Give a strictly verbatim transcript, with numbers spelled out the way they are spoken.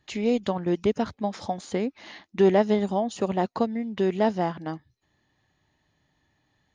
Située dans le département français de l'Aveyron, sur la commune de Lavergne.